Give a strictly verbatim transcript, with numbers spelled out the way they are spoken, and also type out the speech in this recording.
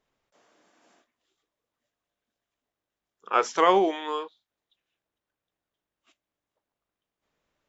остроумную